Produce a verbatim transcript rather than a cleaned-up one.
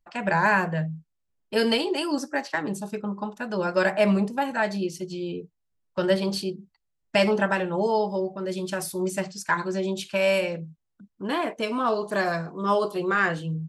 quebrada. Eu nem, nem uso praticamente, só fico no computador. Agora, é muito verdade isso de quando a gente pega um trabalho novo ou quando a gente assume certos cargos, a gente quer, né, ter uma outra, uma outra imagem.